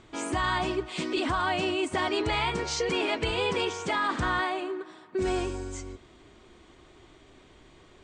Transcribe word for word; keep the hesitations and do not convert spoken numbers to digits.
Seid die Häuser, die Menschen, hier bin ich daheim mit